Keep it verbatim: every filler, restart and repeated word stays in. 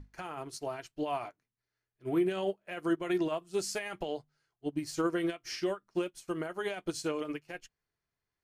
com slash blog. And we know everybody loves a sample. We'll be serving up short clips from every episode on the Catch